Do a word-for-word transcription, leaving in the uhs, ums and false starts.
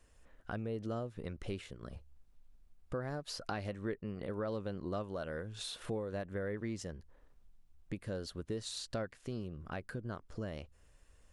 I made love impatiently. Perhaps I had written irrelevant love letters for that very reason, because with this stark theme I could not play.